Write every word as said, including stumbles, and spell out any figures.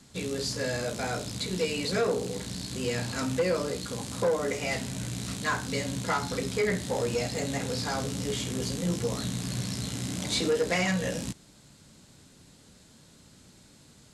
He was uh, about two days old. The uh, umbilical cord had not been properly cared for yet, and that was how we knew she was a newborn. And she was abandoned.